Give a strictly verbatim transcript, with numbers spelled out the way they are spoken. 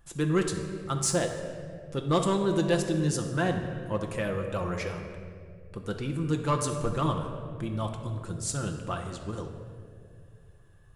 It's been written and said that not only the destinies of men are the care of Darashand, but that even the gods of Pagana be not unconcerned by his will.